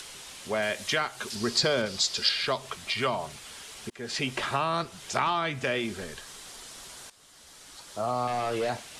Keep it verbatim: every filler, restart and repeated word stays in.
where Jack returns to shock John because he can't die, David. Oh, uh, yeah.